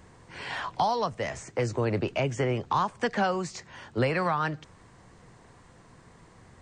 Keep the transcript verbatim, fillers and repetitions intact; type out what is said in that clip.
All of this is going to be exiting off the coast later on.